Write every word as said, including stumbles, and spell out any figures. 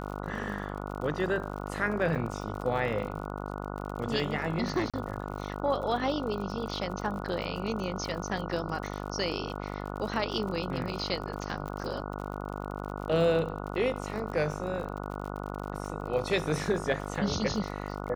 我觉得唱得很奇怪耶，我觉得押韵还可以。我我还以为你会选唱歌耶，因为你很喜欢唱歌嘛，所以我还以为你会选择唱歌。嗯、呃，因为唱歌是是我确实是喜欢唱歌，可